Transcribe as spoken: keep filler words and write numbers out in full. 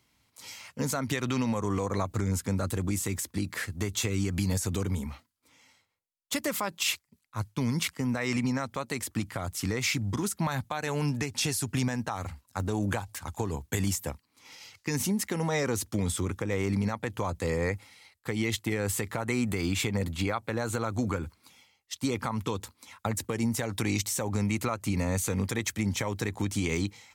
Însă am pierdut numărul lor la prânz când a trebuit să explic de ce e bine să dormim. Ce te faci atunci când ai eliminat toate explicațiile și brusc mai apare un de ce suplimentar, adăugat acolo, pe listă? Când simți că nu mai ai răspunsuri, că le-ai eliminat pe toate, că ești secat de idei și energia apelează la Google. Știe cam tot. Alți părinți altruiști s-au gândit la tine să nu treci prin ce au trecut ei,